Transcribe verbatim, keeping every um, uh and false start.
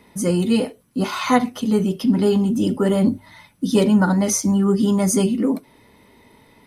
Azzayri yeḥḥerkel ad ikemmel ayen i d-yeggran gar yimeɣnasen yugin azaglu.